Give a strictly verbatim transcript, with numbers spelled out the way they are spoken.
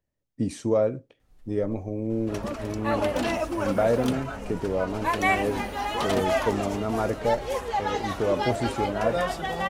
visual, digamos, un, un environment que te va a mantener eh, como una marca eh, y te va a posicionar